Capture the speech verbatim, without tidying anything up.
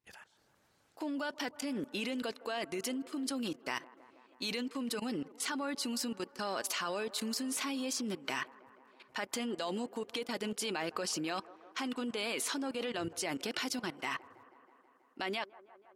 콩과 팥은 이른 것과 늦은 품종이 있다. 이른 품종은 삼월 중순부터 사월 중순 사이에 심는다. 밭은 너무 곱게 다듬지 말 것이며 한 군데에 서너 개를 넘지 않게 파종한다. 만약